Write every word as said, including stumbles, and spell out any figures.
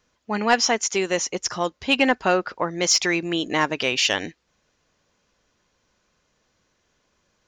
When websites do this, it's called pig in a poke or mystery meat navigation.